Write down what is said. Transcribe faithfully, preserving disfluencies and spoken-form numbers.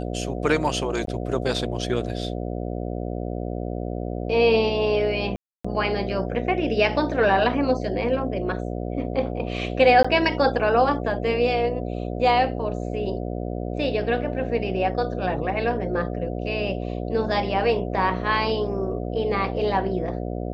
supremo sobre tus propias emociones? Eh, bueno, yo preferiría controlar las emociones de los demás. Creo que me controlo bastante bien ya de por sí. Sí, yo creo que preferiría controlar las de los demás. Creo que nos daría ventaja en, en la, en la vida.